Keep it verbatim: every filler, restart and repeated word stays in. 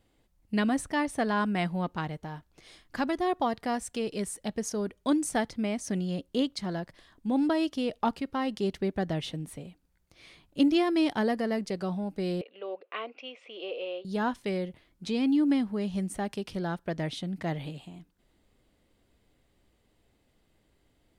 नमस्कार, सलाम, मैं हूं अपारिता। खबरदार पॉडकास्ट के इस एपिसोड उनसठ में सुनिए एक झलक मुंबई के ऑक्यूपाई गेटवे प्रदर्शन से। इंडिया में अलग अलग जगहों पे लोग एंटी सी ए ए या फिर जे एन यू में हुए हिंसा के खिलाफ प्रदर्शन कर रहे हैं।